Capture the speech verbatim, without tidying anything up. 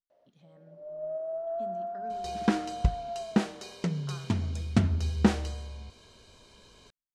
him in the early